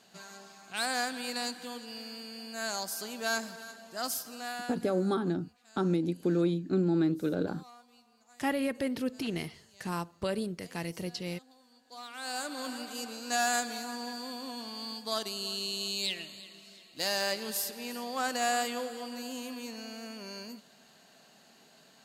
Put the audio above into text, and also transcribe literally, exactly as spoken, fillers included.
Partea umană a medicului în momentul ăla. Care e pentru tine, ca părinte care trece?